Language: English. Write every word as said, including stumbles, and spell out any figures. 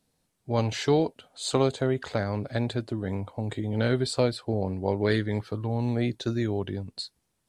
One short, solitary clown entered the ring honking an oversized horn while waving forlornly to the audience.